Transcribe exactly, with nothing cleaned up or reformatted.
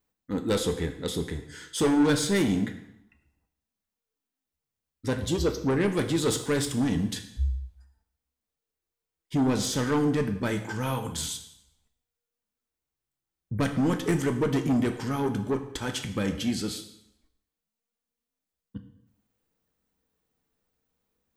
Uh, that's okay, that's okay. So we were saying that Jesus, wherever Jesus Christ went, he was surrounded by crowds. But not everybody in the crowd got touched by Jesus.